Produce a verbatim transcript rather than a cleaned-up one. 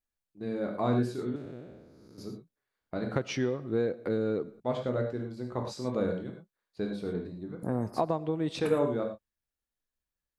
E, ailesi ölü kızın. Hani kaçıyor ve e, baş karakterimizin kapısına dayanıyor. Senin söylediğin gibi. Evet. Adam da onu içeri alıyor.